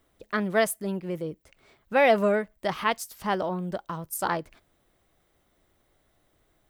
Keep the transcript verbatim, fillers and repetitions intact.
and wrestling with it, wherever the hatch fell on the outside.